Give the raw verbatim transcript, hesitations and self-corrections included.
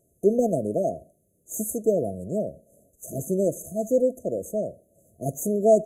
뿐만 아니라 히스기야 왕은요, 자신의 사제를 털어서 아침과